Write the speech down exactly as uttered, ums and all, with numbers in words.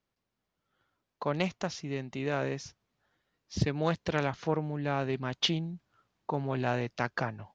Con estas identidades se muestra la fórmula de Machín como la de Takano.